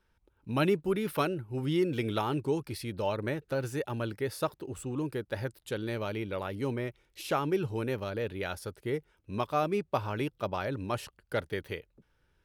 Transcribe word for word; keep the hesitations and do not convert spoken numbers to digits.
منی پوری فن ہویین لینگلان کو کسی دور میں طرز عمل کے سخت اصولوں کے تحت چلنے والی لڑائیوں میں شامل ہونے والے ریاست کے مقامی پہاڑی قبائل مشق کرتے تھے۔